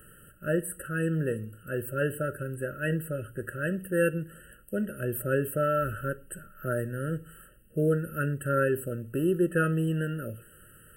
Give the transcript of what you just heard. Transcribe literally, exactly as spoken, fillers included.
als Keimling. Alfalfa kann sehr einfach gekeimt werden und Alfalfa hat einen hohen Anteil von B-Vitaminen, auch